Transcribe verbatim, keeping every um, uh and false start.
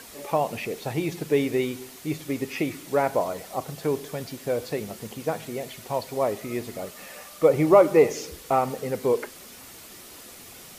partnership. So he used to be the he used to be the chief rabbi up until twenty thirteen. I think he's actually actually passed away a few years ago. But he wrote this um, in a book.